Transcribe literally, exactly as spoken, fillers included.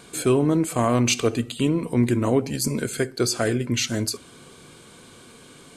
Firmen fahren Strategien, um genau diesen Effekt des Heiligenscheins